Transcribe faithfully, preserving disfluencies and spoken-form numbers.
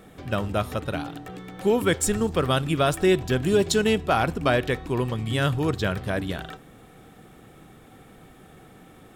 Down ਦਾ ਖਤਰਾ। ਕੋਵੈਕਸਿਨ ਨੂੰ ਪ੍ਰਵਾਨਗੀ ਵਾਸਤੇ ਡਬਲਿਊ ਐਚ ਓ ਨੇ ਭਾਰਤ ਬਾਇਓਟੈਕ ਕੋਲੋਂ ਮੰਗੀਆਂ ਹੋਰ ਜਾਣਕਾਰੀਆਂ।